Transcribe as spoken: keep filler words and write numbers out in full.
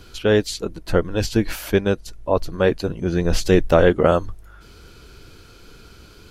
demonstrates a deterministic finite automaton using a state diagram.